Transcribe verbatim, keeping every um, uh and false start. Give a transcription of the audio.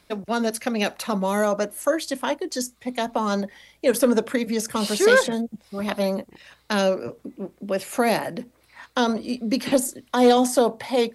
one that's coming up tomorrow. But first, if I could just pick up on, you know, some of the previous conversations sure. we're having uh, with Fred, um, because I also pay